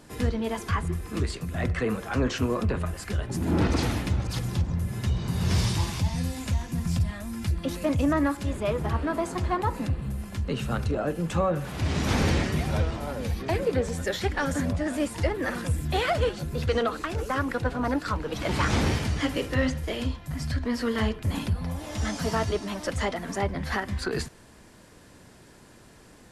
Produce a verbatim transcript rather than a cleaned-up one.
Würde mir das passen? Ein bisschen Gleitcreme und Angelschnur und der Fall ist geritzt. Ich bin immer noch dieselbe, hab nur bessere Klamotten. Ich fand die alten toll. Andy, du siehst so schick aus. Und du siehst dünn aus. Ehrlich? Ich bin nur noch eine Darmgrippe von meinem Traumgewicht entfernt. Happy Birthday. Es tut mir so leid, Nate. Mein Privatleben hängt zurzeit an einem seidenen Faden. So ist